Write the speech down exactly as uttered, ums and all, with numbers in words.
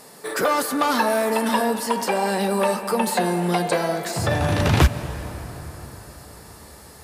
Cross my heart and hope to die. Welcome to my dark side.